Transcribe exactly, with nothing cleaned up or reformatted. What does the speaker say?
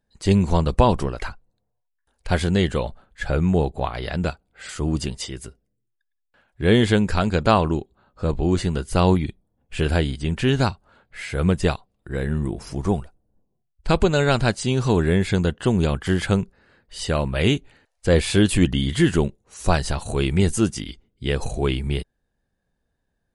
惊慌地抱住了她。她是那种沉默寡言的淑静妻子，人生坎坷道路和不幸的遭遇使她已经知道什么叫忍辱负重了。她不能让她今后人生的重要支撑小梅在失去理智中犯下毁灭自己也毁灭